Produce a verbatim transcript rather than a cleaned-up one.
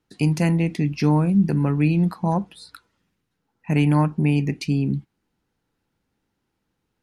Intended to join the Marine Corps had he not made the team.